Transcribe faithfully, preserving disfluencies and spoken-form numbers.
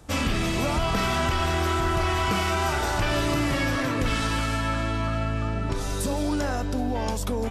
Don't let the walls go